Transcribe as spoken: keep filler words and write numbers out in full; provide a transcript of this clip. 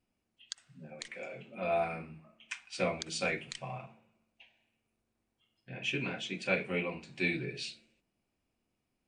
There we go. Um, so I'm going to save the file. Now, it shouldn't actually take very long to do this.